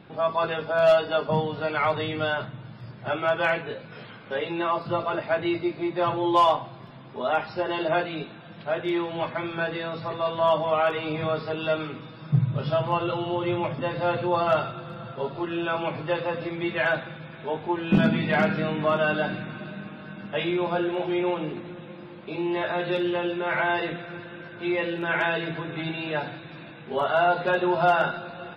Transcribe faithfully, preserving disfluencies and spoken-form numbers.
فقد فاز فوزا عظيما. أما بعد، فإن أصدق الحديث كتاب الله، وأحسن الهدي هدي محمد صلى الله عليه وسلم، وشر الأمور محدثاتها، وكل محدثة بدعة، وكل بدعة ضلالة. أيها المؤمنون، إن أجل المعارف هي المعارف الدينية، وآكدها